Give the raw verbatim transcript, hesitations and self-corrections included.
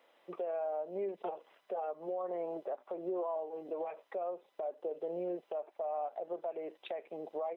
the news of the morning for you all in the West Coast, but the, the news of uh, everybody is checking right